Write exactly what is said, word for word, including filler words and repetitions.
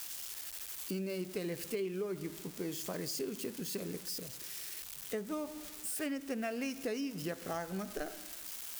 Είναι οι τελευταίοι λόγοι που είπε στους Φαρισαίους και τους έλεξε. Εδώ φαίνεται να λέει τα ίδια πράγματα